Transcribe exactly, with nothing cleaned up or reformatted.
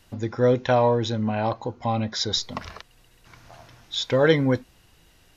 of the grow towers in my aquaponics system. Starting with